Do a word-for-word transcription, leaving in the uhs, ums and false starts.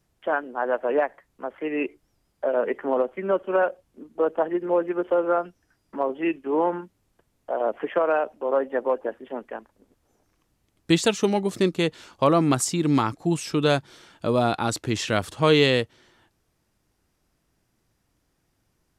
چند هدف. یک، مسیر اکمالاتی ناتو را با تهدید مواجه بسازند. موضوع دوم، فشار برای جبهات اصلیشان کم کنند. بیشتر شما گفتین که حالا مسیر معکوس شده و از پیشرفت‌های